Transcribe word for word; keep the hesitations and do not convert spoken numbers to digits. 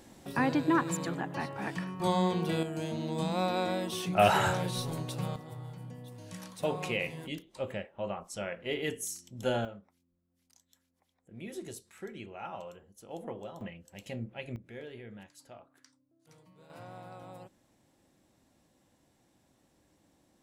I did not steal that backpack. Uh, okay, you, okay, hold on, sorry. It, it's the the music is pretty loud. It's overwhelming. I can I can barely hear Max talk.